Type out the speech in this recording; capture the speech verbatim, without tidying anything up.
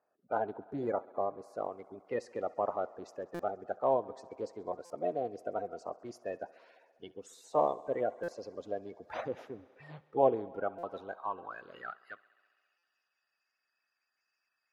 vähän niin kuin piirakkaa, missä on niin kuin keskellä parhaat pisteet, ja vähän mitä kauemmaksi sitä keskikohdasta menee, niin sitä vähemmän saa pisteitä. Niin kuin saa periaatteessa semmoiselle niin kuin puoliympyrän muotoiselle alueelle. Ja, ja